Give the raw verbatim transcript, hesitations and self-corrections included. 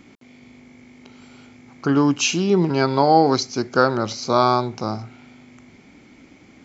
включи мне новости коммерсанта